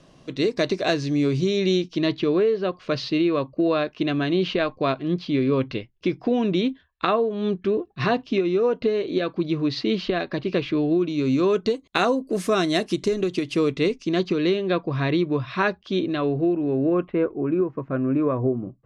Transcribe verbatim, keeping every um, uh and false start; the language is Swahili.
katika azimio hili kinachoweza kufasiriwa kuwa kinamaanisha kwa nchi yoyote, kikundi au mtu haki yoyote ya kujihusisha katika shughuli yoyote au kufanya kitendo chochote kinacholenga kuharibu haki na uhuru wowote uliofafanuliwa humu.